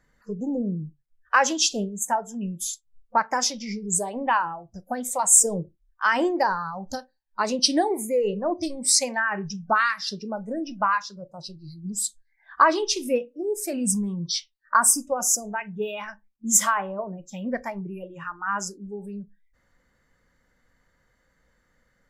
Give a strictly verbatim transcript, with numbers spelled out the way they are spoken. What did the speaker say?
do mundo. A gente tem nos Estados Unidos, com a taxa de juros ainda alta, com a inflação ainda alta, a gente não vê, não tem um cenário de baixa, de uma grande baixa da taxa de juros. A gente vê, infelizmente, a situação da guerra Israel, né, que ainda está em briga ali, Hamas, envolvendo